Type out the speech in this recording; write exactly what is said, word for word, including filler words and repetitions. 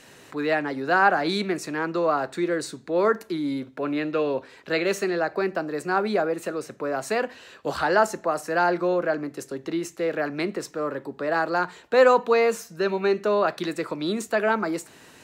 pudieran ayudar ahí mencionando a Twitter Support y poniendo regresen en la cuenta Andrés Navi a ver si algo se puede hacer. Ojalá se pueda hacer algo, realmente estoy triste, realmente espero recuperarla, pero pues de momento aquí les dejo mi Instagram, ahí está.